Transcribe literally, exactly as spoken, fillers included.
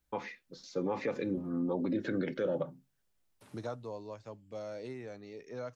مافيا، بس مافيا في إن موجودين في إنجلترا بقى. بجد والله؟ طب آه، ايه يعني، ايه رايك